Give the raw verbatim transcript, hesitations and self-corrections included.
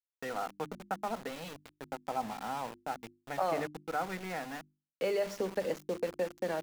sei lá, quando você fala bem, você fala mal, sabe? Mas oh. ele é cultural, ele é, né? Ele é super, é super profissional